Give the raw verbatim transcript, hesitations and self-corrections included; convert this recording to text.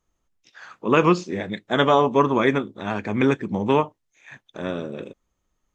والله بص، يعني انا بقى برضو بعيدا هكمل لك الموضوع. آه